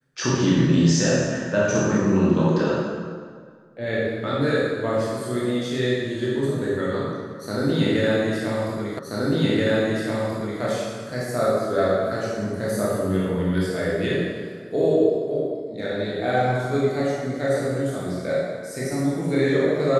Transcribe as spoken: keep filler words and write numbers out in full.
Çok iyi bir bilgisayar. Ben çok memnunum bu noktada. Evet, ben de başta söylediğin şeye girecek olursam tekrardan. Sende niye genelde işte haftada birkaç birkaç saat veya birkaç gün birkaç saat oynuyorum oyun vesaire diye. O o yani eğer haftada birkaç gün birkaç saat oynuyorsan mesela seksen dokuz derece o kadar